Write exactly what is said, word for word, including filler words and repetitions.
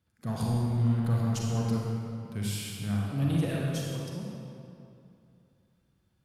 Kan gewoon, kan gewoon sporten. Dus ja. Maar niet elke sport.